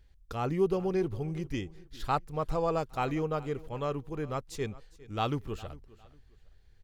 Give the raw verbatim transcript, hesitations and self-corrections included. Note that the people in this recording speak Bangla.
কালীয় দমনের ভঙ্গিতে সাত মাথাওয়ালা কালীয় নাগের ফণার উপরে নাচছেন লালুপ্রসাদ।